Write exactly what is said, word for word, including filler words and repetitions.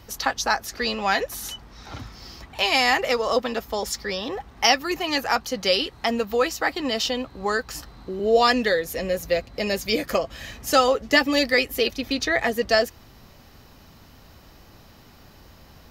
Just touch that screen once and it will open to full screen. Everything is up to date and the voice recognition works wonders in this vic in this vehicle. So definitely a great safety feature, as it does